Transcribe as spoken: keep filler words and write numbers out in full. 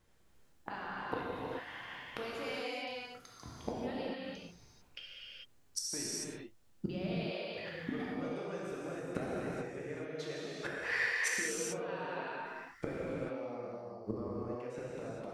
Ah, puede ser un violín. Sí. Bien. No, no te puede ser muy tarde, si te dijeron chelo. Sí, es un poco. Ah, Pero, pero no, no hay que hacer trampa.